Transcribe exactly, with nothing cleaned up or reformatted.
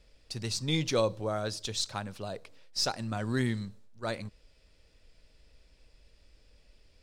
to this new job where I was just kind of like sat in my room writing.